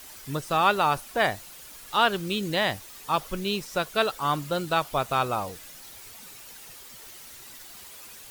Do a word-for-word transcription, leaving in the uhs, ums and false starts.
मसाल आस्तै, हर म्हीनै अपनी सकल आमदन दा पता लाओ।